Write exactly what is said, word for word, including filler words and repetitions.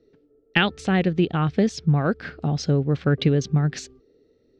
Outside of the office, Mark, also referred to as Mark's